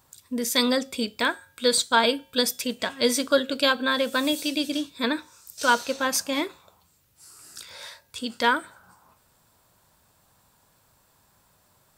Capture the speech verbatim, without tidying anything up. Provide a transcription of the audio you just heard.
This angle theta plus five plus theta is equal to क्या बना रहे, one eighty degree है ना। तो आपके पास क्या है, थीटा